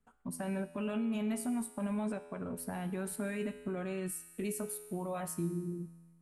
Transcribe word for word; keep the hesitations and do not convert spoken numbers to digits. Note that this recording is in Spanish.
O sea, en el color ni en eso nos ponemos de acuerdo. O sea, yo soy de colores gris oscuro, así